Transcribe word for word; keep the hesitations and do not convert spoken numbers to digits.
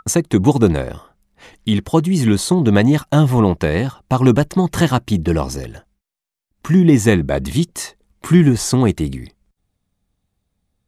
insectes bourdonneurs. Ils produisent le son de manière involontaire par le battement très rapide de leurs ailes. Plus les ailes battent vite, plus le son est aigu.